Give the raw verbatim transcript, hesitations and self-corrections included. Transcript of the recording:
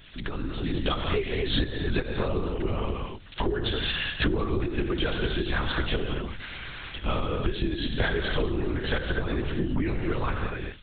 Uh, this is, that is totally unacceptable, and if we don't realize that,